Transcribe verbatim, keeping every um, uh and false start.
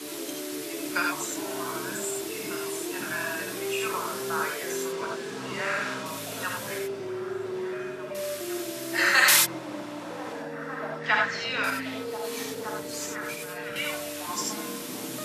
Quartier